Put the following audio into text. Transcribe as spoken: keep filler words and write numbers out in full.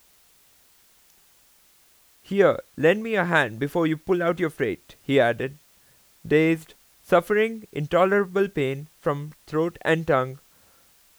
"Here, lend me a hand before you pull out your freight," he added. Dazed, suffering intolerable pain from throat and tongue,